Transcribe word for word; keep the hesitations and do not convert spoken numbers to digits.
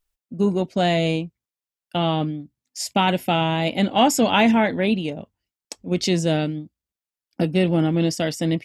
Google Play, um, Spotify, and also iHeartRadio, which is um, a good one. I'm going to start sending